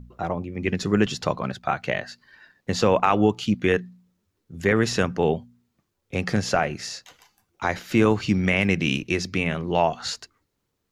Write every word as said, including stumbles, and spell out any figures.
I don't even get into religious talk on this podcast. And so I will keep it very simple and concise. I feel humanity is being lost